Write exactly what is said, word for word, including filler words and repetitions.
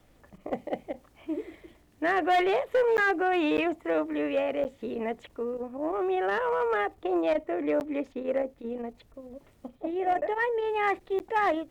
На голесом ногу и срублю вересиночку, у милого матки нету, люблю сиротиночку. Сирота меня скитает,